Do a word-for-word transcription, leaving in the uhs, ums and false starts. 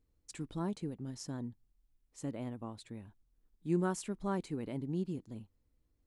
"To reply to it, my son," said Anne of Austria. "You must reply to it, and immediately."